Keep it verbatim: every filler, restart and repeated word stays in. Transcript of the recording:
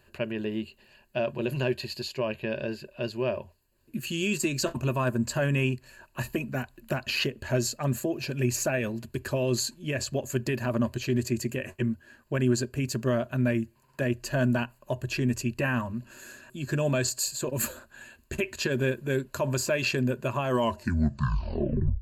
Premier League uh, will have noticed a striker as as well. If you use the example of Ivan Toney, I think that that ship has unfortunately sailed because, yes, Watford did have an opportunity to get him when he was at Peterborough and they, they turned that opportunity down. You can almost sort of picture the, the conversation that the hierarchy would be.